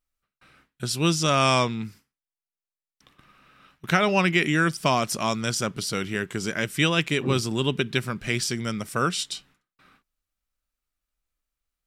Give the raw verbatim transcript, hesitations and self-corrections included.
This was, um, we kind of want to get your thoughts on this episode here, because I feel like it was a little bit different pacing than the first.